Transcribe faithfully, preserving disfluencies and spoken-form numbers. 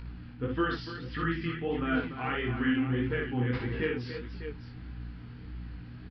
The first three people that I randomly pick will get the kids.